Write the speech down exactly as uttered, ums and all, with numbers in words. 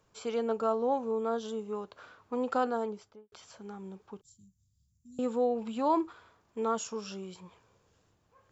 сиреноголовый у нас живет. Он никогда не встретится нам на пути. Мы его убьем, нашу жизнь.